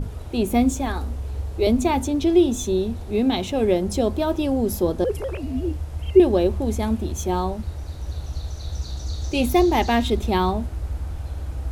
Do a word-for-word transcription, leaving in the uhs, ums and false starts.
第三项，原价金之利息与买受人就标的物所得视为互相抵消。第三百八十条，